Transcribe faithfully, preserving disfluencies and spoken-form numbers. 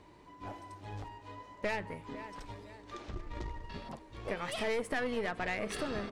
Espérate. Que gastaré esta habilidad para esto, ¿no?